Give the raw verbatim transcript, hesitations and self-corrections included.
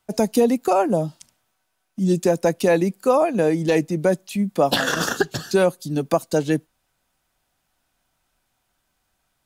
Attaqué à l'école. Il était attaqué à l'école. Il a été battu par un instituteur qui ne partageait pas